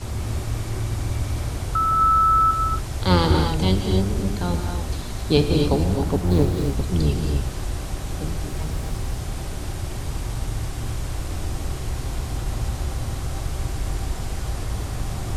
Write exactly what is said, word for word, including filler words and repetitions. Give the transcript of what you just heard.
À tháng tháng không. Vậy thì cũng cũng nhiều cũng nhiều.